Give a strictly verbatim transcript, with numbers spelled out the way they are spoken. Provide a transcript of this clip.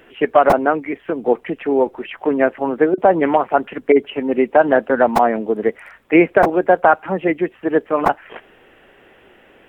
시바라 남기스 고치 추워 구십구 년 손으로다 니마 삼칠 배치늘이다 나더라 마용고들이 데이터가 다 탕세 주스를 쏘나